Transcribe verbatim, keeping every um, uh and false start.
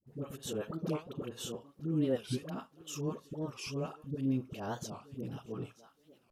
professore contratto presso l'Università Suor Ursula Benincasa di Napoli.